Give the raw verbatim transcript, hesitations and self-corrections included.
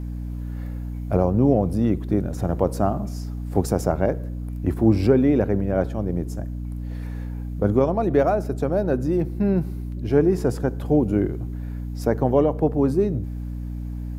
Alors nous, on dit, écoutez, ça n'a pas de sens, il faut que ça s'arrête, il faut geler la rémunération des médecins. Bien, le gouvernement libéral, cette semaine, a dit, hum, geler, ça serait trop dur. C'est qu'on va leur proposer